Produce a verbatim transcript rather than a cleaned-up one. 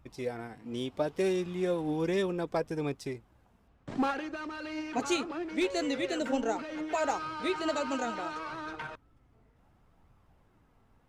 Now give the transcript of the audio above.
மச்சி ஆனா நீ பார்த்தே இல்லையோ ஊரே உன்னை பார்த்தது மச்சி. மச்சி வீட்ல இருந்து வீட்ல இருந்து போன்டா. அப்பாடா வீட்ல இருந்து கால் பண்றாங்கடா.